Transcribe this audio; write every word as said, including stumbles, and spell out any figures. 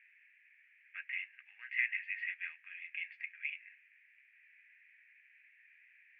But then Owen Chan has this habit of going against the grain.